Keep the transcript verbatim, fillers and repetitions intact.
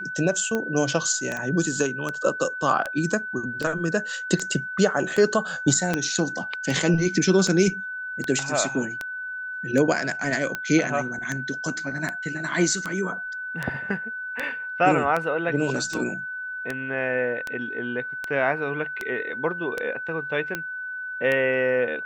نفسه ان هو شخص يعني هيموت ازاي، ان هو تقطع ايدك والدم ده تكتب بيه على الحيطه يساعد الشرطه، فيخلي يكتب شرطه مثلا ايه انتوا مش هتمسكوني، اللي هو انا انا اوكي انا انا عندي قدره ان انا اقتل اللي انا عايزه في اي وقت. فعلا عايز اقول لك ان اللي كنت عايز اقول لك برضو اتاك اون تايتن